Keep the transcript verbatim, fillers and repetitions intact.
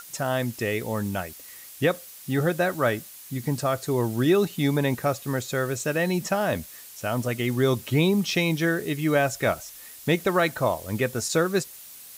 time, day, or night. Yep, you heard that right. You can talk to a real human in customer service at any time. Sounds like a real game changer if you ask us. Make the right call and get the service